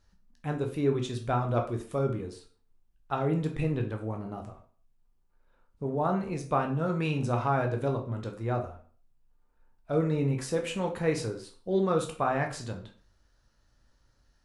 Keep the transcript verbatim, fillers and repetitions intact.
and the fear which is bound up with phobias, are independent of one another. The one is by no means a higher development of the other. Only in exceptional cases, almost by accident,